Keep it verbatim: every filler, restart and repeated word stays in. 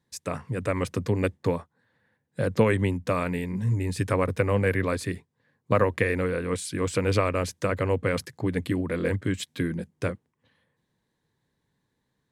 ja tämmöistä tunnettua toimintaa, niin, niin sitä varten on erilaisia varokeinoja, joissa, joissa ne saadaan sitten aika nopeasti kuitenkin uudelleen pystyyn. Että